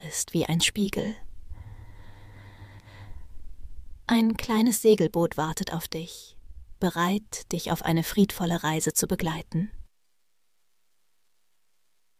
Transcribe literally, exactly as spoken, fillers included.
ist wie ein Spiegel. Ein kleines Segelboot wartet auf dich, bereit, dich auf eine friedvolle Reise zu begleiten.